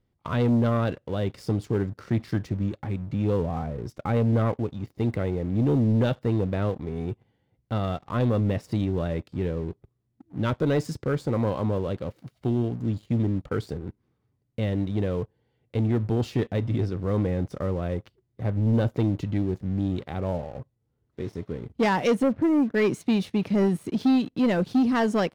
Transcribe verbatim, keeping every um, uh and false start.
I am not like some sort of creature to be idealized. I am not what you think I am. You know nothing about me. Uh, I'm a messy, like, you know, not the nicest person. I'm a, I'm a, like a fully human person. And, you know, and your bullshit ideas of romance are like, have nothing to do with me at all, basically. Yeah, it's a pretty great speech because he, you know, he has like